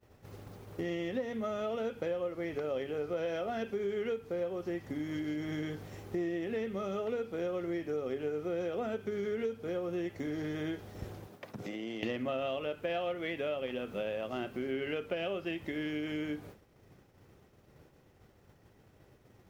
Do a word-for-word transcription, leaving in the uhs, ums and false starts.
Il est mort le père Louis d'or, il verra un peu le père aux écus. Il est mort le père Louis d'or, il verra un peu le père aux écus. Il est mort le père Louis d'or, il verra un peu le père aux écus.